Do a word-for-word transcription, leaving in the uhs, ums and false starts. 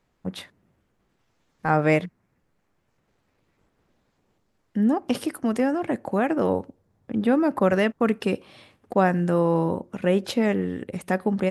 Mucho. A ver. No, es que como te digo, no recuerdo. Yo me acordé porque cuando Rachel está cumpliendo